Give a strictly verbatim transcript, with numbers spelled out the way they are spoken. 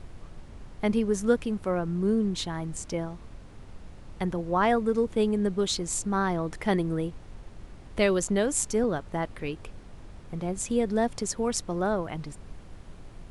And he was looking for a moonshine still. And the wild little thing in the bushes smiled cunningly. There was no still up that creek, and as he had left his horse below and his